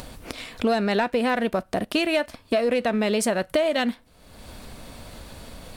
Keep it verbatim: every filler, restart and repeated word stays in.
Luemme läpi Harry Potter-kirjat ja yritämme lisätä teidän